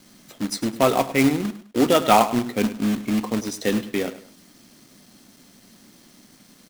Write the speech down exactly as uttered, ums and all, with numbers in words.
vom Zufall abhängen oder Daten könnten inkonsistent werden.